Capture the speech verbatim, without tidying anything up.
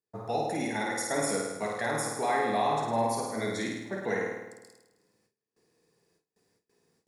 bulky and expensive but can supply large amounts of energy quickly.